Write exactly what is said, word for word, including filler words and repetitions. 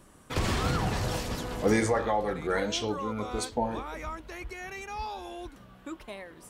Are these like all their grandchildren at this point? Why aren't they getting old? Who cares?